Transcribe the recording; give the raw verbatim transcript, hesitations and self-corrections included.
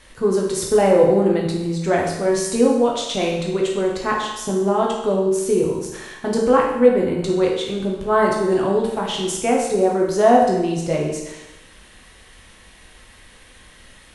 articles of display or ornament in his dress were a steel watch chain to which were attached some large gold seals, and a black ribbon into which, in compliance with an old fashion scarcely ever observed in these days,